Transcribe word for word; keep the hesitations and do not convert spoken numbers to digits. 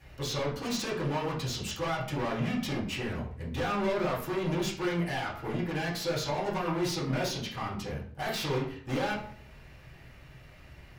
So please take a moment to subscribe to our YouTube channel and download our free NewSpring app where you can access all of our recent message content. Actually, the app